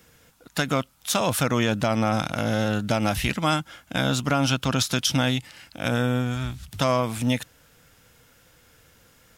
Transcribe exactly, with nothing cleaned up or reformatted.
tego, co oferuje dana, dana firma z branży turystycznej, to w niektórych